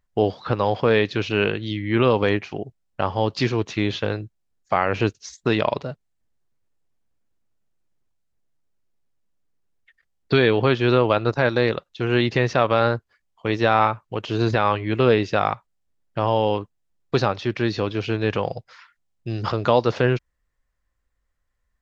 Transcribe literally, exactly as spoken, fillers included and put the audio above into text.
我可能会就是以娱乐为主，然后技术提升反而是次要的。对，我会觉得玩的太累了，就是一天下班回家，我只是想娱乐一下，然后不想去追求就是那种嗯很高的分数。